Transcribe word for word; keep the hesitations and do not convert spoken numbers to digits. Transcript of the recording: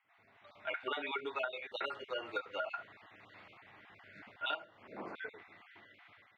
अडचण निवडणूक आल्या की जरा मतदान करता